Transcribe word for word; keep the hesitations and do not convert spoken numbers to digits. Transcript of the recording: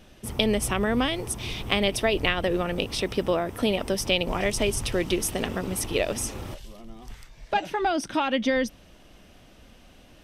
in the summer months, and it's right now that we want to make sure people are cleaning up those standing water sites to reduce the number of mosquitoes. But for most cottagers,